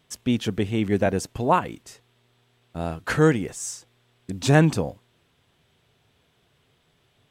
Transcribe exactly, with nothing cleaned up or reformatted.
speech or behavior that is polite, uh, courteous, gentle.